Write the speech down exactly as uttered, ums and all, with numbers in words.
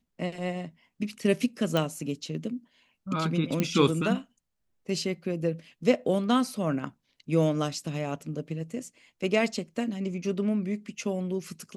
Ee, bir trafik kazası geçirdim Aa, geçmiş iki bin on üç olsun. yılında. Teşekkür ederim. Ve ondan sonra yoğunlaştı hayatımda pilates ve gerçekten hani vücudumun büyük bir çoğunluğu fıtıklı